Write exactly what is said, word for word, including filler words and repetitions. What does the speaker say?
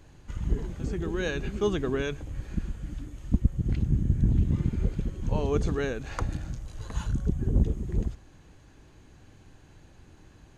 Looks like a red. It feels like a red. Oh, it's a red.